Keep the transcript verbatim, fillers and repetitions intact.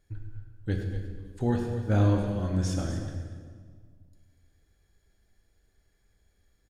with fourth valve on the side.